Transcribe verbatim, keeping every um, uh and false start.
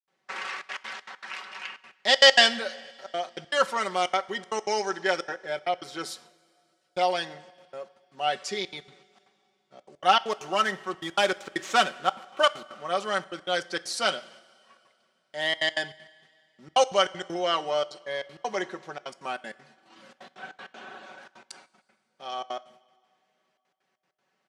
And uh, a dear friend of mine, we drove over together, and I was just telling uh, my team, uh, when I was running for the United States Senate, not the president, when I was running for the United States Senate, and nobody knew who I was, and nobody could pronounce my name. Uh,